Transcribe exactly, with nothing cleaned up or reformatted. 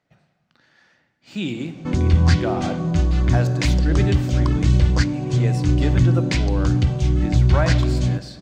He, meaning God, has distributed freely. He has given to the poor. His righteousness